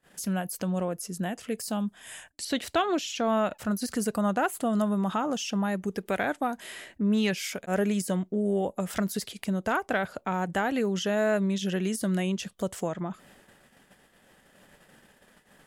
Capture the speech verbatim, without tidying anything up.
сімнадцятому році з Нетфліксом. Суть в тому, що французьке законодавство воно вимагало, що має бути перерва між релізом у французьких кінотеатрах, а далі вже між релізом на інших платформах.